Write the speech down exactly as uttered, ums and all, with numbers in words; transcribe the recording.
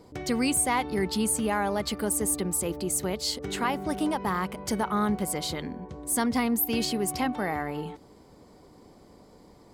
To reset your G C R electrical system safety switch, try flicking it back to the on position. Sometimes the issue is temporary.